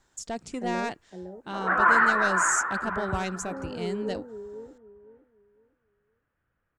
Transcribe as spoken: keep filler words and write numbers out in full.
stuck to that. Hello? Hello? Um, but then there was a couple of lines at the end that